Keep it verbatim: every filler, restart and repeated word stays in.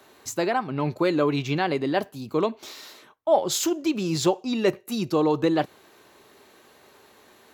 Instagram, non quella originale dell'articolo, ho suddiviso il titolo dell'articolo